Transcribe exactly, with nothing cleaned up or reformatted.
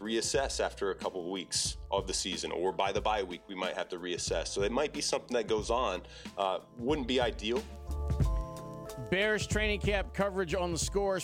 reassess after a couple of weeks of the season, or by the bye week we might have to reassess. So it might be something that goes on. Uh, wouldn't be ideal. Bears training camp coverage on The Score